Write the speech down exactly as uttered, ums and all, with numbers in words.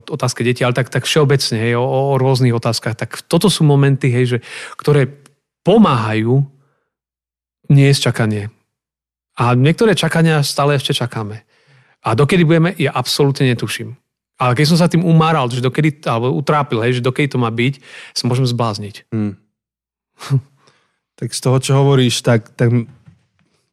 otázke detí, ale tak, tak všeobecne, hej, o, o rôznych otázkach. Tak toto sú momenty, hej, že, ktoré pomáhajú niesť čakanie. A niektoré čakania stále ešte čakáme. A dokedy budeme, ja absolútne netuším. Ale keď som sa tým umáral, že dokedy, alebo utrápil, hej, že dokedy to má byť, sa môžem zblázniť. Hmm. Tak z toho, čo hovoríš, tak, tak